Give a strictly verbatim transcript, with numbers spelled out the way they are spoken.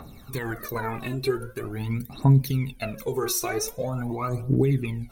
Derek Clown entered the ring honking an oversized horn while waving.